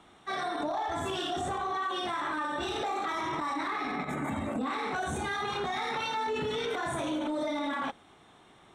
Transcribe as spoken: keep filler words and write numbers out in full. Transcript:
Kasi gusto ko makita ang altindan at tanan. Yan, pag sinabing tanan, may nabibili ka sa ikutan na nakikita.